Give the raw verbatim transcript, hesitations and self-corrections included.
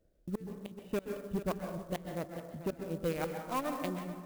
really make sure people understand what that journey they are on and